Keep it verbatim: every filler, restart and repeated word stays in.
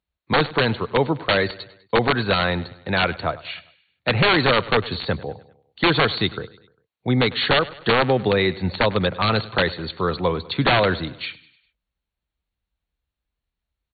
Most brands were overpriced, overdesigned, and out of touch. At Harry's, our approach is simple. Here's our secret. We make sharp, durable blades and sell them at honest prices for as low as two dollars each.